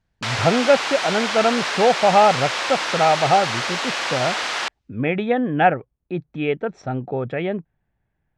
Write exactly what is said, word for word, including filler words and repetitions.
भङ्गस्य अनन्तरं शोफः रक्तस्रावः विकृतिश्च मेडियन् नर्व् इत्येतत् सङ्कोचयन्